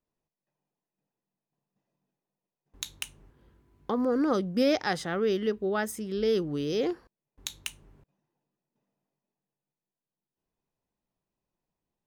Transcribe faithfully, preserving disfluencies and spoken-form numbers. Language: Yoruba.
Ọmọ náà gbé àṣàrò elépo wá sí ilé-ìwé.